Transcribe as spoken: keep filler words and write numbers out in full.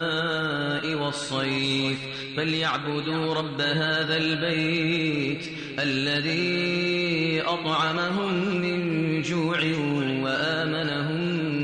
والصيف فليعبدوا رب هذا البيت الذي أطعمهم من جوع وآمنهم